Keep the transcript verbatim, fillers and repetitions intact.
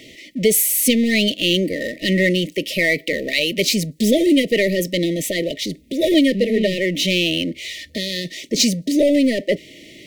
this simmering anger underneath the character, right? That she's blowing up at her husband on the sidewalk. She's blowing up mm. at her daughter, Jane. Uh, that she's blowing up at